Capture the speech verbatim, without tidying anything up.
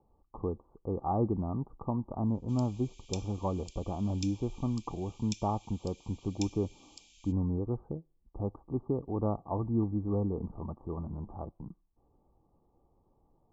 kurz A I genannt, kommt eine immer wichtigere Rolle bei der Analyse von großen Datensätzen zugute, die numerische, textliche oder audiovisuelle Informationen enthalten.